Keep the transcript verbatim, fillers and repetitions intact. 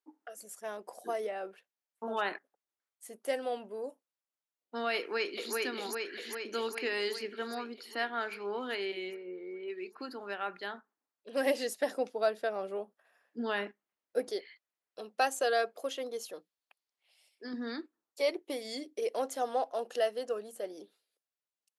Ah, ce serait incroyable. Ouais. C'est tellement beau. Oui, oui, justement. Oui, oui, oui, Donc, oui, euh, oui, j'ai vraiment oui, envie de faire un jour et... et écoute, on verra bien. Ouais, j'espère qu'on pourra le faire un jour. Ouais. Ok, on passe à la prochaine question. Mm-hmm. Quel pays est entièrement enclavé dans l'Italie ?